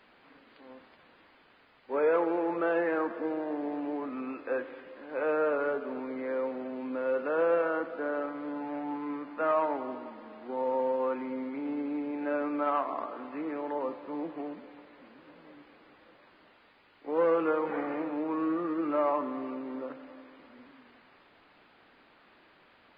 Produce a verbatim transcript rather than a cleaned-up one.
ويوم يقوم الأشهاد يوم لا تنفع الظالمين معذرتهم ولهم اللعنة